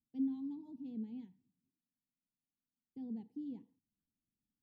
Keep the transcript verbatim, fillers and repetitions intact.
เป็นน้องน้องโอเคไหมอ่ะเจอแบบพี่อ่ะ